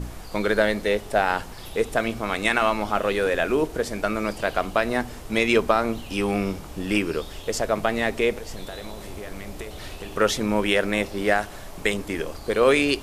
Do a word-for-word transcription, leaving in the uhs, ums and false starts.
Concretamente esta, esta misma mañana vamos a Arroyo de la Luz presentando nuestra campaña Medio Pan y un Libro. Esa campaña que presentaremos oficialmente el próximo viernes día veintidós. Pero hoy